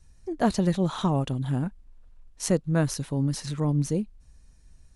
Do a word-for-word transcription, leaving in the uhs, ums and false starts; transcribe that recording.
"Isn't that a little hard on her?" said merciful Missus Romsey.